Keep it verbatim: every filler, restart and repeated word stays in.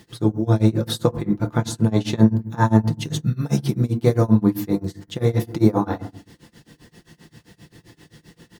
a way of stopping procrastination and just making me get on with things. J F D I.